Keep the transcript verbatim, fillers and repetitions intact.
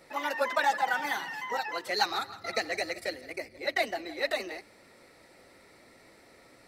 మమ్మల్ని కొట్టుబడేస్తారు అన్నయ్య. వాళ్ళు చెల్లమ్మా లెగ్గ లెగ్గ లెగ్గ చెల్లి లెగ్గ ఏటైంది అమ్మ ఏటైంది?